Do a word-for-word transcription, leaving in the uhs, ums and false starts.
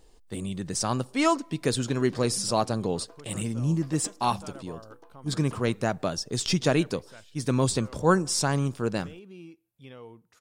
They needed this on the field because who's going to replace Zlatan goals? And they needed this off the field. Who's going to create that buzz? It's Chicharito. He's the most important signing for them.